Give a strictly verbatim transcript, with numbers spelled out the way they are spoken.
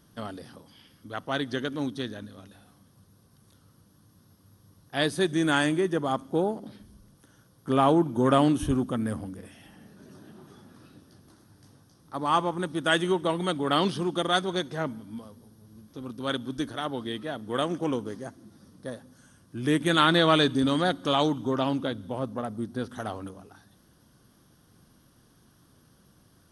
वाले हो, व्यापारिक जगत में ऊंचे जाने वाले हो। ऐसे दिन आएंगे जब आपको क्लाउड गोडाउन शुरू करने होंगे। अब आप अपने पिताजी को कहोगे मैं गोडाउन शुरू कर रहा है, तो क्या तो तुम्हारी बुद्धि खराब हो गई क्या, आप गोडाउन खोलोगे क्या क्या? लेकिन आने वाले दिनों में क्लाउड गोडाउन का एक बहुत बड़ा बिजनेस खड़ा होने वाला है।